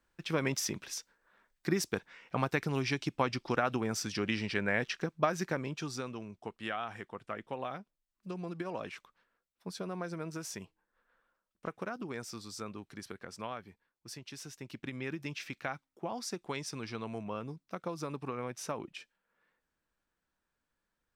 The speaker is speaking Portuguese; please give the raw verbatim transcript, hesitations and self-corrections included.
relativamente simples. CRISPR é uma tecnologia que pode curar doenças de origem genética, basicamente usando um copiar, recortar e colar do mundo biológico. Funciona mais ou menos assim. Para curar doenças usando o CRISPR Cas nove, os cientistas têm que primeiro identificar qual sequência no genoma humano está causando problema de saúde.